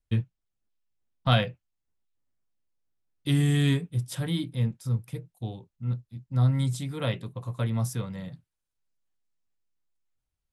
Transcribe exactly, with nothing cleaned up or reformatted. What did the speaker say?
え、はい。えー、え、チャリ、え、その結構な、何日ぐらいとかかかりますよね。